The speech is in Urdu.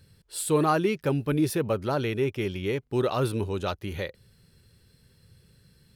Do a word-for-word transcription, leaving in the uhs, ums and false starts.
سونالی کمپنی سے بدلہ لینے کے لیے پرعزم ہو جاتی ہے۔